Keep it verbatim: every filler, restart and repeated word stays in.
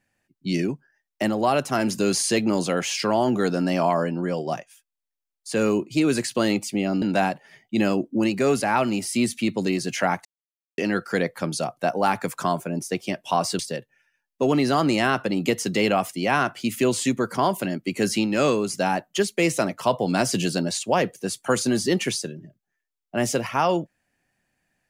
you. And a lot of times those signals are stronger than they are in real life. So he was explaining to me on that, you know, when he goes out and he sees people that he's attracted, the inner critic comes up, that lack of confidence, they can't possibly it. But when he's on the app and he gets a date off the app, he feels super confident because he knows that just based on a couple messages and a swipe, this person is interested in him. And I said, how